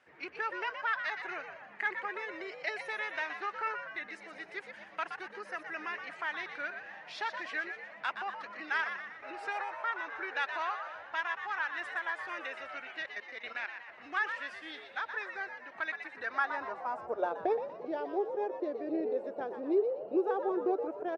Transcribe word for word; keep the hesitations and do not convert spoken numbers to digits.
Ils ne peuvent même pas être cantonnés ni insérés dans aucun des dispositifs parce que tout simplement, il fallait que chaque jeune apporte une arme. Nous ne serons pas non plus d'accord par rapport à l'installation des autorités intérimaires. Moi, je suis la présidente du collectif des Maliens de France pour la paix. Il y a mon frère qui est venu des États-Unis. Nous avons d'autres frères.